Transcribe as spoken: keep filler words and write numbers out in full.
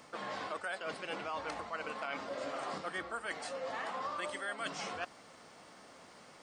Okay. So it's been in development for quite a bit of time. Okay, perfect. Thank you very much.